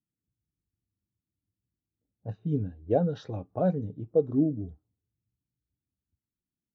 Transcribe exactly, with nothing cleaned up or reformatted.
Афина, я нашла парня и подругу.